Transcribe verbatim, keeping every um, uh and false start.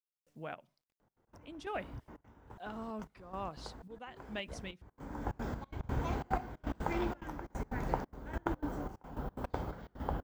well. Enjoy. Oh gosh. Well, that makes me.